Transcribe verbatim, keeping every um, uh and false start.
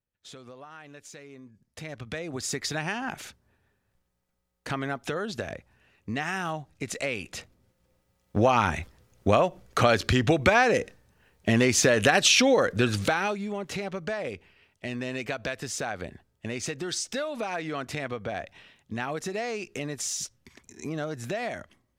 So the line, let's say in Tampa Bay, was six and a half coming up Thursday. Now it's eight. Why? Well, because people bet it. And they said, that's short. There's value on Tampa Bay. And then it got bet to seven. And they said, there's still value on Tampa Bay. Now it's at eight, and it's, you know, it's there.